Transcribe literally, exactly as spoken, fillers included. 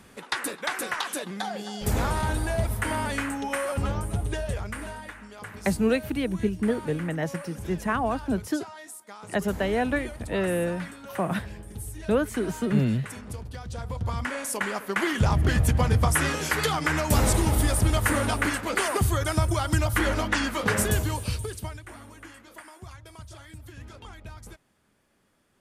Altså nu er det ikke, fordi jeg vil pille det ned, vel, men altså, det, det tager jo også noget tid. Altså, da jeg løb øh, for noget tid siden... Mm.